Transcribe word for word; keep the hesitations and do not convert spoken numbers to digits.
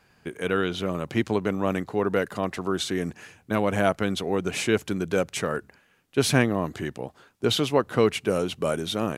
at Arizona. People have been running quarterback controversy and now what happens, or the shift in the depth chart. Just hang on, people. This is what Coach does by design.